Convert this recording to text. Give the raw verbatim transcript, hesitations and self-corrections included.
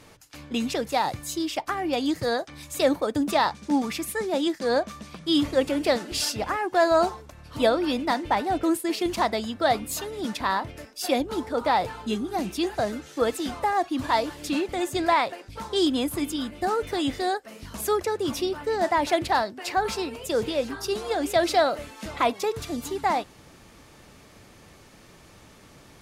零售价七十二元一盒，现活动价五十四元一盒，一盒整整十二罐哦。由云南白药公司生产的一罐轻饮茶，玄米口感，营养均衡，国际大品牌，值得信赖，一年四季都可以喝。苏州地区各大商场、超市、酒店均有销售，还真诚期待